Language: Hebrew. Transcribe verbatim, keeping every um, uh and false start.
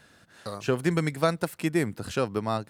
שעובדים במגוון תפקידים, תחשוב, במערכת.